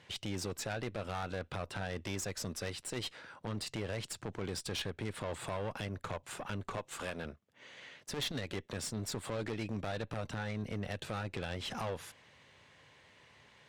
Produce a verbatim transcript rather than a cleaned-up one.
die sozialliberale Partei D sechsundsechzig und die rechtspopulistische P V V ein Kopf-an-Kopf-Rennen. Zwischenergebnissen zufolge liegen beide Parteien in etwa gleich auf.